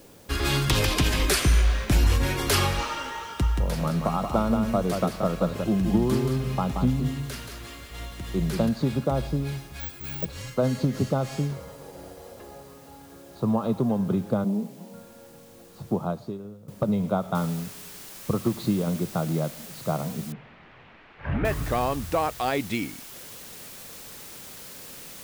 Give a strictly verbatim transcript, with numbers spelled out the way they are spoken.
Pemanfaatan varietas-varietas unggul padi, intensifikasi, ekstensifikasi, semua itu memberikan sebuah hasil peningkatan produksi yang kita lihat sekarang ini. Medcom dot I D